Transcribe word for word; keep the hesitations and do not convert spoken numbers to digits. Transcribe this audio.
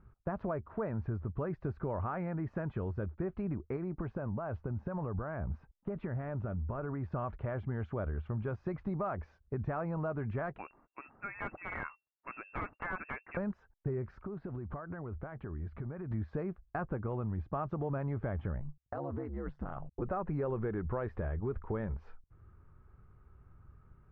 That's why Quince is the place to score high-end essentials at fifty to eighty percent less than similar brands. Get your hands on buttery soft cashmere sweaters from just sixty bucks, Italian leather jacket. Quince, they exclusively partner with factories committed to safe, ethical, and responsible manufacturing. Elevate your style without the elevated price tag with Quince.